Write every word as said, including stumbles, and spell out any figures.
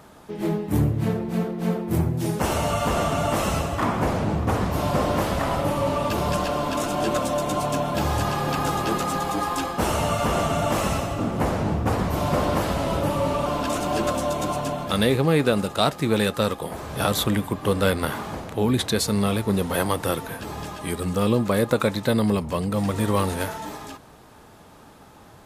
அநேகமாக இது அந்த கார்த்தி வேலையாக தான் இருக்கும். யார் சொல்லி கூப்பிட்டு வந்தா என்ன? போலீஸ் ஸ்டேஷன்னாலே கொஞ்சம் பயமாக தான் இருக்கு. இருந்தாலும் பயத்தை காட்டிட்டா நம்மளை பங்கம் பண்ணிடுவானுங்க.